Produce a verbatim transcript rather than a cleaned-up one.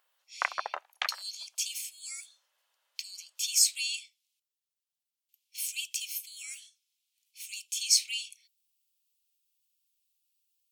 total T four, total T three, free T four, free T three,